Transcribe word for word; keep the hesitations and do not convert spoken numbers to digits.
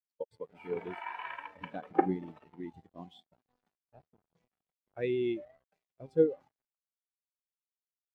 top spot midfielders. I think that could really, really take advantage of that. I also